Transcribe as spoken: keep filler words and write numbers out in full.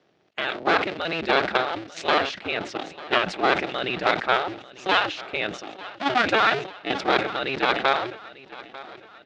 at rocketmoney.com slash cancel. That's rocketmoney.com slash cancel. One more time, it's rocketmoney dot com